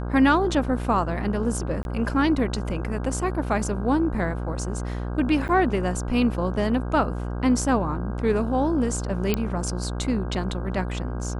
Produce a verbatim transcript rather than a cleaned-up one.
Her knowledge of her father and Elizabeth inclined her to think that the sacrifice of one pair of horses would be hardly less painful than of both, and so on, through the whole list of Lady Russell's two gentle reductions.